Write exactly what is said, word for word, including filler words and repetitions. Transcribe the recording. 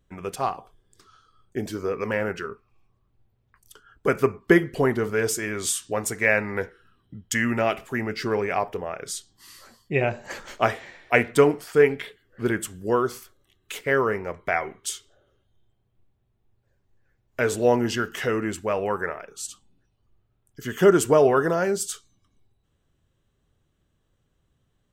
into the top, into the, the manager. But the big point of this is, once again, do not prematurely optimize. Yeah. I I don't think that it's worth caring about as long as your code is well organized. If your code is well organized,